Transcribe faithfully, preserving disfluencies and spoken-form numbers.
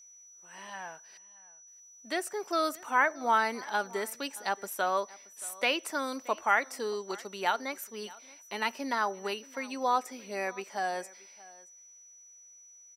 This concludes part one of this week's episode. Stay tuned for part two, which will be out next week. And I cannot wait for you all to hear, because